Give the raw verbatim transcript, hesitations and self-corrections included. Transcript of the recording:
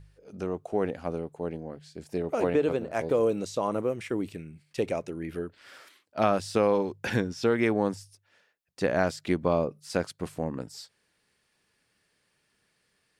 the recording, how the recording works. If they record a bit of an echo in the sauna, but I'm sure we can take out the reverb. Uh, so Sergey wants to ask you about sex performance.